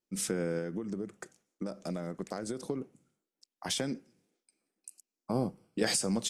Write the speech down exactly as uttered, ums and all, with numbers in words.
في جولدبرج. لا انا كنت عايز يدخل عشان اه يحصل ماتش